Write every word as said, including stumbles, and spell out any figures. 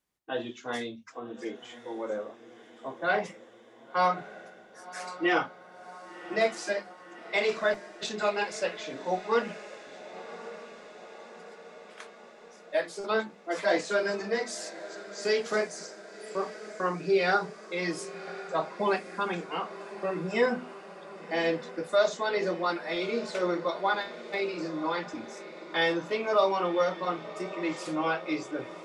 as you're training on the beach or whatever. Okay? Um, now, next set. Any questions on that section? All good? Excellent. Okay, so then the next sequence fr from here is, I call it coming up from here. And the first one is a one eighty. So we've got one eighties and nineties. And the thing that I want to work on particularly tonight is the